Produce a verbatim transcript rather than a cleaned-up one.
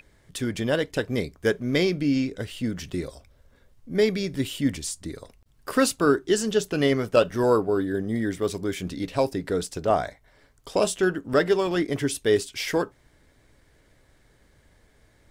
to a genetic technique that may be a huge deal. Maybe the hugest deal. CRISPR isn't just the name of that drawer where your New Year's resolution to eat healthy goes to die. Clustered, regularly interspaced, short